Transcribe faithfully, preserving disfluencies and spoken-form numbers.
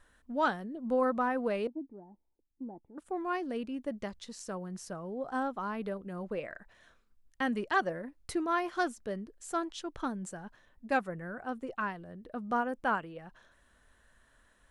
One bore by way of address letter for my lady the Duchess so-and-so of I don't know where, and the other to my husband Sancho Panza, governor of the island of Barataria.